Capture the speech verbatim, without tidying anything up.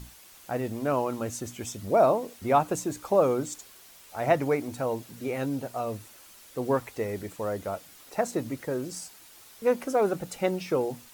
I didn't know, and my sister said, well, the office is closed. I had to wait until the end of the workday before I got tested because, because I was a potential